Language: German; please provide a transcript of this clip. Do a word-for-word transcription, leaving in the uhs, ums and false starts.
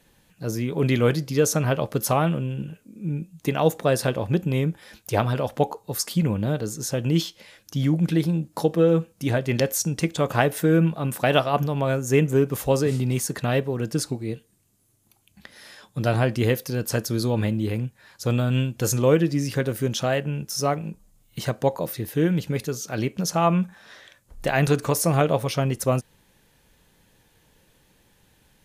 Also die, und die Leute, die das dann halt auch bezahlen und den Aufpreis halt auch mitnehmen, die haben halt auch Bock aufs Kino, ne? Das ist halt nicht die Jugendlichen-Gruppe, die halt den letzten TikTok-Hype-Film am Freitagabend nochmal sehen will, bevor sie in die nächste Kneipe oder Disco geht. Und dann halt die Hälfte der Zeit sowieso am Handy hängen. Sondern das sind Leute, die sich halt dafür entscheiden, zu sagen, ich habe Bock auf den Film, ich möchte das Erlebnis haben. Der Eintritt kostet dann halt auch wahrscheinlich zwanzig